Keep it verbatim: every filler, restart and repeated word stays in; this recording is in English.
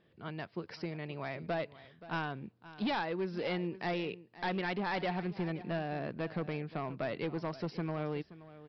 on Netflix soon anyway. But um, yeah, it was, and I I mean, I, I haven't seen the, the, the Cobain film, but it was also similarly